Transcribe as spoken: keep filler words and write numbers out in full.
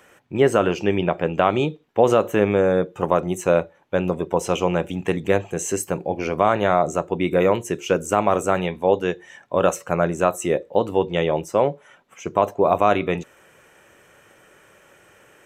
niezależnymi napędami. Poza tym prowadnice będą wyposażone w inteligentny system ogrzewania zapobiegający przed zamarzaniem wody oraz w kanalizację odwodniającą. W przypadku awarii będzie